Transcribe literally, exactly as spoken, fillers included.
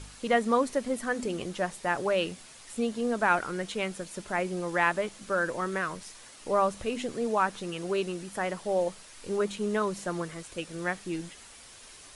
He does most of his hunting in just that way, sneaking about on the chance of surprising a rabbit, bird, or mouse, or else patiently watching and waiting beside a hole in which he knows someone has taken refuge.